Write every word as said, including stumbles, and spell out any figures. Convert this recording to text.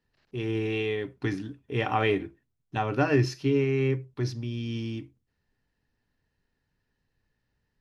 Eh, pues, eh, a ver, la verdad es que, pues mi,